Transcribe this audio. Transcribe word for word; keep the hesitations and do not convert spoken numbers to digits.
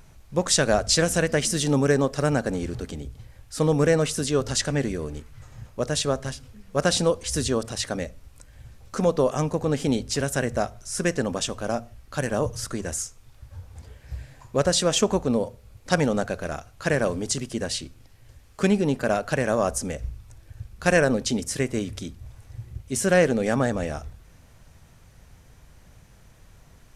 牧者が散らされた羊の群れのただ中にいるときに、その群れの羊を確かめるように、私はた私の羊を確かめ、雲と暗黒の火に散らされたすべての場所から彼らを救い出す。私は諸国の民の中から彼らを導き出し、国々から彼らを集め、彼らの地に連れて行き、イスラエルの山々や